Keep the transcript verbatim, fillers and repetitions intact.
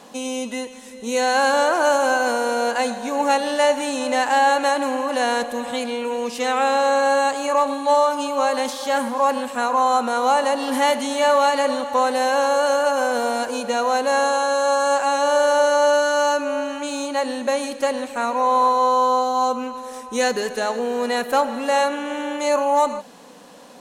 يا أيها الذين آمنوا لا تحلوا شعائر الله ولا الشهر الحرام ولا الهدي ولا القلائد ولا آمين البيت الحرام يبتغون فضلا من ربهم